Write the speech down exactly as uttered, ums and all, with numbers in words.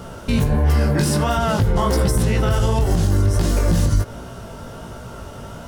Le soir entre ses draps roses.